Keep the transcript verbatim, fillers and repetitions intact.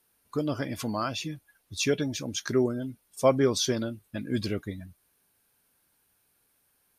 Kundige ynformaasje, betsjuttingsomskriuwingen, foarbyldssinnen en útdrukkingen.